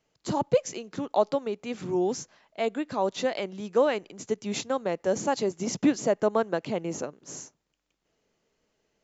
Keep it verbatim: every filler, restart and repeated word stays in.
Topics include automotive rules, agriculture, and legal and institutional matters such as dispute settlement mechanisms.